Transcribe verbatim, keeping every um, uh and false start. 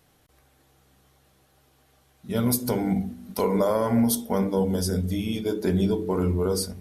ya nos tornábamos cuando me sentí detenido por el brazo .